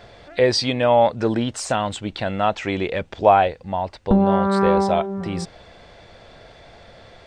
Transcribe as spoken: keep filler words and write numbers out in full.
As you know, the lead sounds, we cannot really apply multiple notes. There's are these